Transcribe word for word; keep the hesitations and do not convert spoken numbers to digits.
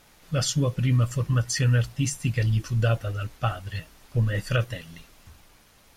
La sua prima formazione artistica gli fu data dal padre, come ai fratelli.